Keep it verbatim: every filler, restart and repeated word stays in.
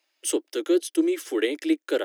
सोंपतकच तुमी 'फुडें' क्लिक करात.